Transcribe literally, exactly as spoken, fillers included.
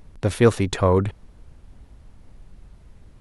The filthy toad.